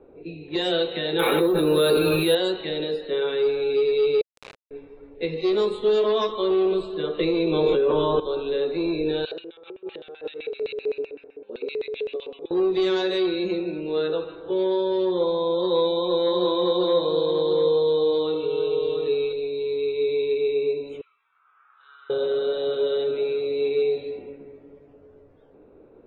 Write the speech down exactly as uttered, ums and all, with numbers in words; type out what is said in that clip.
إياك نعبد وإياك نستعين اهدنا الصراط المستقيم صراط الذين أنعمت عليهم غير المغضوب عليهم ولا الضالين آمين.